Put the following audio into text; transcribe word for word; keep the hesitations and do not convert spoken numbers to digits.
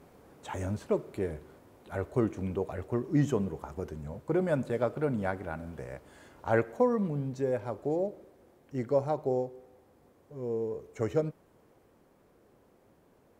자연스럽게 알코올 중독, 알코올 의존으로 가거든요. 그러면 제가 그런 이야기를 하는데 알코올 문제하고 이거하고 어, 조현